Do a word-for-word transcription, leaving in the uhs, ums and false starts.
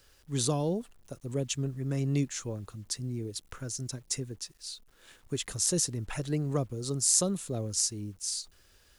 resolved that the regiment remain neutral and continue its present activities, which consisted in peddling rubbers and sunflower seeds.